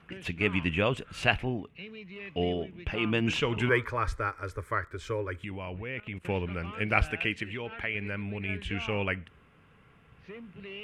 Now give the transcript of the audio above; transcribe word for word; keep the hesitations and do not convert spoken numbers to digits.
to give you the jobs, settle all payments. So do they class that as the fact that so like you are working for them then? And that's the case if you're paying them money to so like